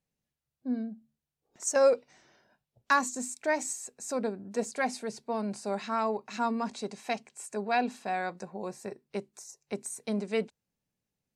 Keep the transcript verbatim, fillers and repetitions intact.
Mm. So as the stress, sort of the stress response, or how, how much it affects the welfare of the horse, it, it, it's individual.